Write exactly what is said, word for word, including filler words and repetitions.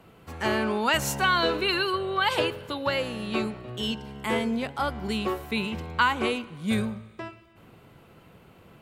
And west of you, I hate the way you eat, and your ugly feet, I hate you.